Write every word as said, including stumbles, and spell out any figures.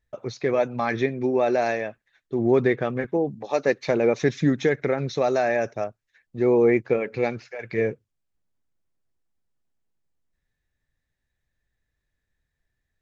उसके बाद मार्जिन बू वाला आया, तो वो देखा, मेरे को बहुत अच्छा लगा। फिर फ्यूचर ट्रंक्स वाला आया था, जो एक ट्रंक्स करके।